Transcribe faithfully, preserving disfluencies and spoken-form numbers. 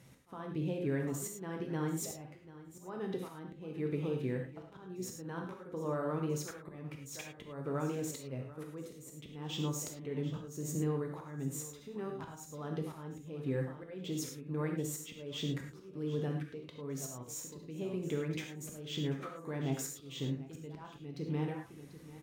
Find behavior in this ninety-nine spec. one Undefined behavior behavior. Upon use of a non-portable or erroneous program construct or of erroneous data for which this international standard imposes no requirements. two Note possible undefined behavior ranges from ignoring the situation completely with unpredictable results to behaving during translation or program execution in the documented manner.